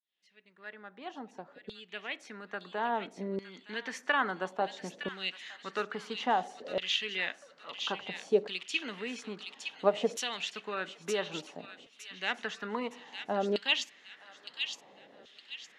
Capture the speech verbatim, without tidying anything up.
Сегодня говорим о беженцах, и давайте мы тогда, м, ну это странно достаточно, что мы вот только сейчас э, решили э, как-то все коллективно выяснить вообще в целом, что такое беженцы, да, потому что мы, э, мне кажется,